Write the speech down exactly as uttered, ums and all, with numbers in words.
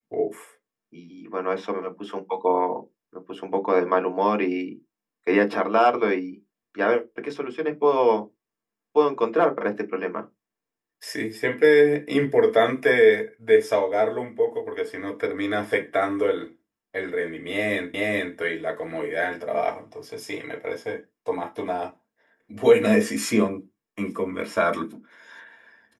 Uf. Y bueno, eso me puso un poco, me puso un poco de mal humor y quería charlarlo y, y a ver qué soluciones puedo, puedo encontrar para este problema. Sí, siempre es importante desahogarlo un poco porque si no termina afectando el, el rendimiento y la comodidad del trabajo. Entonces sí, me parece tomaste una buena decisión en conversarlo.